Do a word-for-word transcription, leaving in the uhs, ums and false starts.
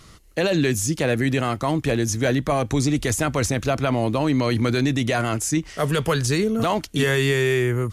Elle, elle l'a dit qu'elle avait eu des rencontres, puis elle a dit, allez poser les questions à Paul Saint-Pierre Plamondon. Il m'a, il m'a donné des garanties. Elle voulait pas le dire, là? Donc, il, il, il,